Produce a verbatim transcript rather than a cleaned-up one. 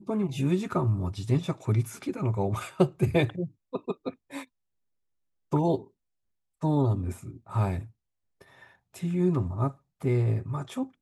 当にじゅうじかんも自転車漕り続けたのか、お前はって。そう、そうなんです。はい。っていうのもあって、まあちょっ